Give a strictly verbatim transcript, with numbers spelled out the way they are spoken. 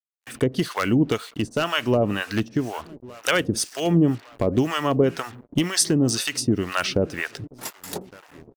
в каких валютах и, самое главное, для чего. Давайте вспомним, подумаем об этом и мысленно зафиксируем наши ответы.